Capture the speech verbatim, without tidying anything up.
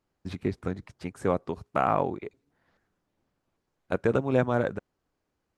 de questão de que tinha que ser o ator tal, e até da Mulher Maravilha,